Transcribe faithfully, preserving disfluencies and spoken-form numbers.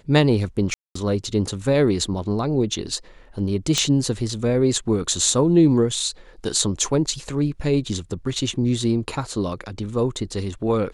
Many have been translated into various modern languages, and the editions of his various works are so numerous that some twenty-three pages of the British Museum catalogue are devoted to his work.